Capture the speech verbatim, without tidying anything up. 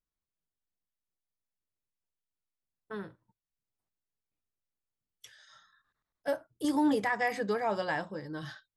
嗯，呃，一公里大概是多少个来回呢？